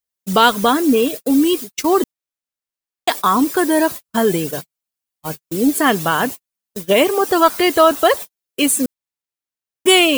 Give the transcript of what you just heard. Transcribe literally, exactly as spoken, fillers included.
बागबान ने उम्मीद छोड़ दी कि आम का दरख्त फल देगा और तीन साल बाद गैर मुतवक्के तौर पर इस गए।